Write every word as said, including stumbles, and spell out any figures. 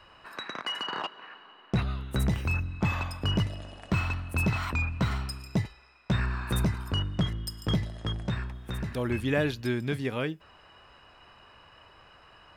Dans le village de Neuvyreuil,